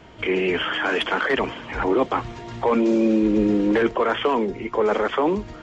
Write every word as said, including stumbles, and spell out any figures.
que ir al extranjero, a Europa. Con el corazón y con la razón